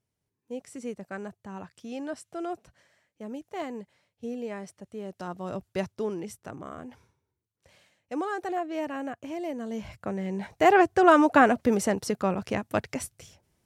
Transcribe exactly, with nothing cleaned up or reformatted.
Miksi siitä kannattaa olla kiinnostunut ja miten hiljaista tietoa voi oppia tunnistamaan. Ja mulla on tänään vieraana Helena Lehkonen. Tervetuloa mukaan Oppimisen psykologia podcastiin.